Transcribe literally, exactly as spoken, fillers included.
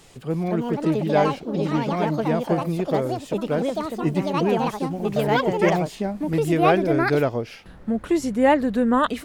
Vraiment, vraiment le côté village où les gens aiment bien revenir euh, sur place et découvrir justement le côté ancien, médiéval de La Roche. Mon cluse idéal de demain, il